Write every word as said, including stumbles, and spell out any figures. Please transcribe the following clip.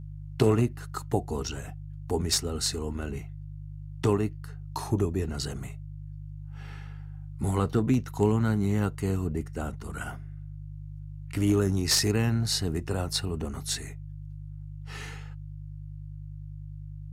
Tolik k pokoře, pomyslel si Lomeli. Tolik k chudobě na zemi. Mohla to být kolona nějakého diktátora. Kvílení sirén se vytrácelo do noci.